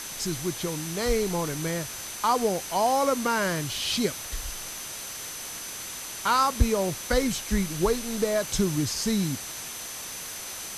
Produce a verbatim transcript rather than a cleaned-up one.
with your name on it, man. I want all of mine shipped. I'll be on Faith Street waiting there to receive.